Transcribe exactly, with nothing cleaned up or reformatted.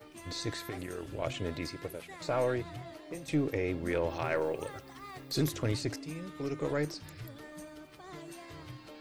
six-figure Washington, D C professional salary into a real high roller. Since twenty sixteen, Politico writes,